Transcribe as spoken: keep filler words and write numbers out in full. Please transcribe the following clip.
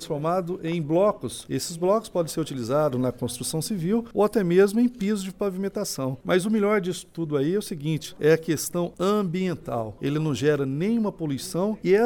transformado em blocos. Esses blocos podem ser utilizados na construção civil ou até mesmo em pisos de pavimentação. Mas o melhor disso tudo aí é o seguinte, é a questão ambiental. Ele não gera nenhuma poluição e é